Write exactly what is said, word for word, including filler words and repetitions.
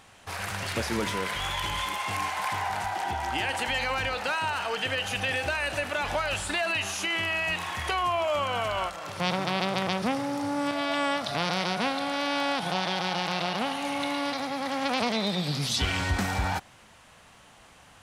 Спасибо большое. Я тебе говорю да, у тебя четыре да, и ты проходишь следующий тур.